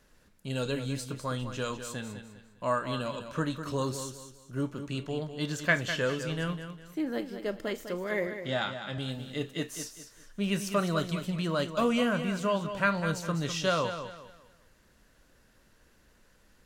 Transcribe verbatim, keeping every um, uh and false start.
You know, they're you know, used to playing, playing jokes and are, you know, a pretty close group of people. It just kind of shows, you know? Seems like a good place to work. Yeah, I mean, it, it's... I mean, it's funny, like, you can be like, oh, yeah, these are all the panelists from this show.